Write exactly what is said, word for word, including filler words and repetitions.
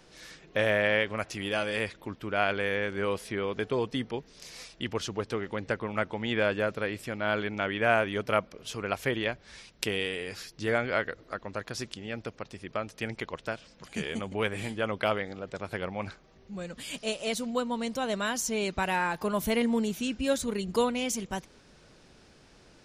eh, con actividades culturales, de ocio, de todo tipo, y por supuesto que cuenta con una comida ya tradicional en Navidad y otra sobre la feria, que llegan a, a contar casi quinientos participantes. Tienen que cortar porque no pueden, ya no caben en la terraza de Carmona. Bueno, eh, es un buen momento además eh, para conocer el municipio, sus rincones, el patrimonio.